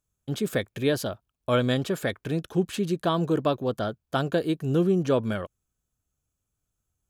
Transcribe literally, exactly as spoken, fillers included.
तांची फॅक्टरी आसा, अळम्यांच्या फॅक्टरींत खुबशीं जीं काम करपाक वतात, तांकां एक नवीन जॉब मेळ्ळो.